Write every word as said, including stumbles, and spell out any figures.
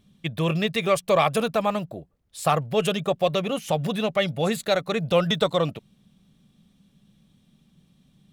ଏ ଦୁର୍ନୀତିଗ୍ରସ୍ତ ରାଜନେତାମାନଙ୍କୁ ସାର୍ବଜନିକ ପଦବୀରୁ ସବୁଦିନ ପାଇଁ ବହିଷ୍କାର କରି ଦଣ୍ଡିତ କରନ୍ତୁ।